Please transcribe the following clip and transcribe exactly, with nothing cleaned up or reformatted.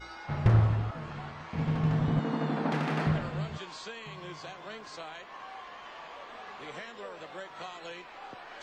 Ranjan Singh is at ringside, the handler of the Great Khali.